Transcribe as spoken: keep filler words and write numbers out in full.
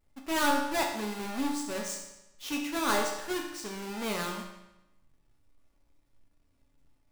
Found threateningly useless, she tries coaxingly now.